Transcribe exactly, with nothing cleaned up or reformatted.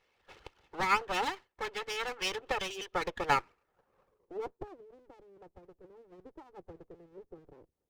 வாங்க கொஞ்ச நேரம் வெறும் தரையில் படுக்கலாம். எப்ப வெறும் தரையில படுக்கணும், எதுக்காக படுக்கணும்னு சொல்றேன்.